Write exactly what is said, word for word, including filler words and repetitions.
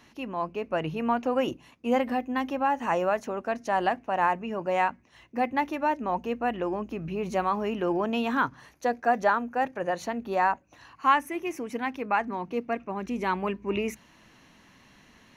कि मौके पर ही मौत हो गई। इधर घटना के बाद हाईवा छोड़कर चालक फरार भी हो गया। घटना के बाद मौके पर लोगों की भीड़ जमा हुई। लोगों ने यहां चक्का जाम कर प्रदर्शन किया। हादसे की सूचना के बाद मौके पर पहुंची जामुल पुलिस